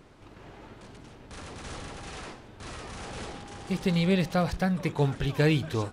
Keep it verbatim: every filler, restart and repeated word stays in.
Este nivel está bastante complicadito.